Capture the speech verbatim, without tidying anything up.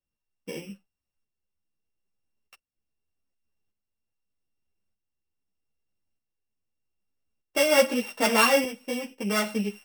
É. Tem outros canais assim que tu gosta de